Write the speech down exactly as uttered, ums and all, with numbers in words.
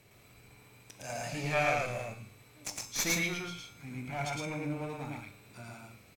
Uh, he had uh, seizures, and he passed away in the middle of the night. Uh,